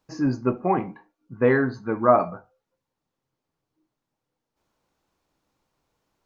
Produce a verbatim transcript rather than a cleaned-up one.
This is the point. There's the rub.